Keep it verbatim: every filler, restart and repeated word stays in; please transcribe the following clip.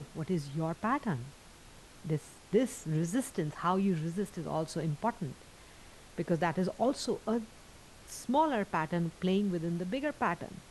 what is your pattern. This, this resistance, how you resist, is also important, because that is also a smaller pattern playing within the bigger pattern.